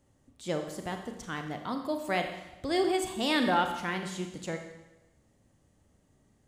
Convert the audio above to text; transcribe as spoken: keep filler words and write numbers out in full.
Jokes about the time that Uncle Fred blew his hand off trying to shoot the turkey.